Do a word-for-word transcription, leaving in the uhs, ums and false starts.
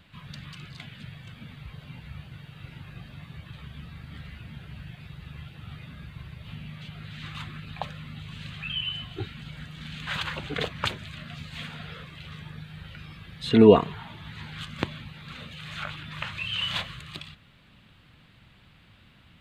Seluang.